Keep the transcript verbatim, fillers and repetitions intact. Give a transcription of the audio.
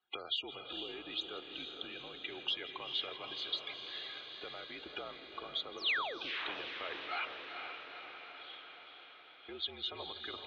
Suomen tulee edistää tyttöjen oikeuksia kansainvälisesti. Tänään viitetään kansainvälistä tyttöjen päivää. Helsingin Sanomat kertoo